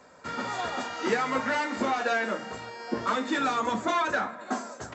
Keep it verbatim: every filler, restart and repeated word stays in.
Yeah, my grandfather, you know. I'm killer, my father.